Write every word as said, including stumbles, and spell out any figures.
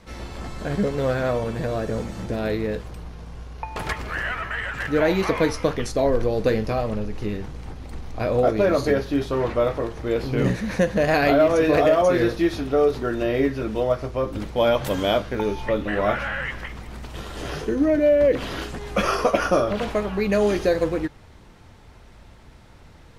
I don't know how in hell I don't die yet. Dude, I used to play fucking Star Wars all day and time when I was a kid. I always I played on P S two, so much better for P S two. I, I always, I always just used to throw grenades and blow myself up and fly off the map because it was fun to watch. You're ready! Motherfucker, we know exactly what you're